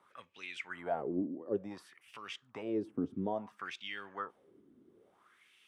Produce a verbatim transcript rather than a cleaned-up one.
of Blaze were you at? Are these first days, first month, first year? Where?